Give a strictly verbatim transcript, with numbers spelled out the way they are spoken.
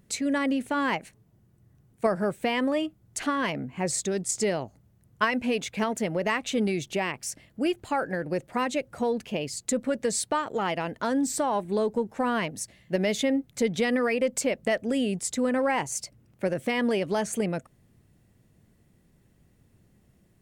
two ninety-five. For her family, time has stood still. I'm Paige Kelton with Action News Jax. We've partnered with Project Cold Case to put the spotlight on unsolved local crimes. The mission? To generate a tip that leads to an arrest. For the family of Leslie McCraw.